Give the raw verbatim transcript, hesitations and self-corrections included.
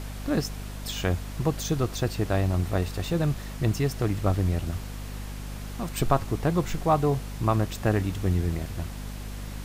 To jest trzy, bo trzy do trzeciej daje nam dwadzieścia siedem, więc jest to liczba wymierna. No, w przypadku tego przykładu mamy cztery liczby niewymierne.